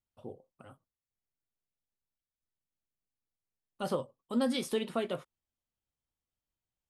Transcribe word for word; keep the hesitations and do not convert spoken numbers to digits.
方かな。あ、そう。同じストリートファイター